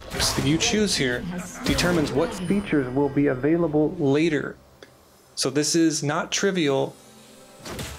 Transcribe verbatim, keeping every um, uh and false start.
that you choose here determines what features will be available later. So this is not trivial.